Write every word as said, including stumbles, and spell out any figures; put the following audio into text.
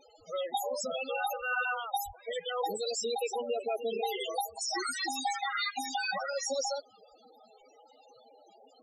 Vamos a